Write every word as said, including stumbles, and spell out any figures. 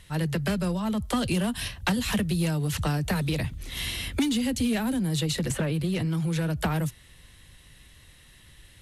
على الدبابة وعلى الطائرة الحربية وفق تعبيره. من جهته أعلن الجيش الإسرائيلي أنه جرى التعرف